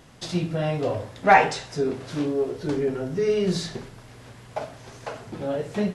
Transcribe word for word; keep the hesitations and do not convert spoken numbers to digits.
steep angle. Right. To, to, to you know, these, now I think